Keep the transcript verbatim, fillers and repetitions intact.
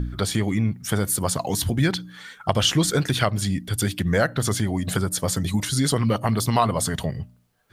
das heroinversetzte Wasser ausprobiert, aber schlussendlich haben sie tatsächlich gemerkt, dass das heroinversetzte Wasser nicht gut für sie ist und haben das normale Wasser getrunken.